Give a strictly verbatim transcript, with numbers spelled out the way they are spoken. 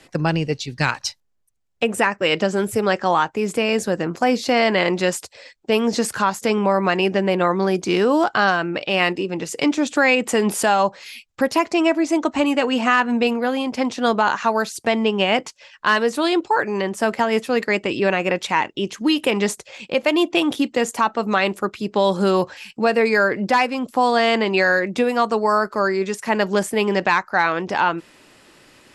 the money that you've got. Exactly. It doesn't seem like a lot these days with inflation and just things just costing more money than they normally do, um, and even just interest rates. And so protecting every single penny that we have and being really intentional about how we're spending it um, is really important. And so, Kelly, it's really great that you and I get to chat each week. And just, if anything, keep this top of mind for people who, whether you're diving full in and you're doing all the work or you're just kind of listening in the background, um,